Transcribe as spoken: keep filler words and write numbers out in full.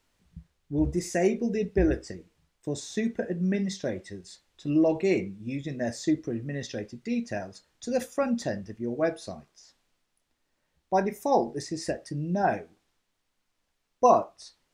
will disable the ability for super administrators to log in using their super administrator details to the front end of your websites. By default, this is set to no, but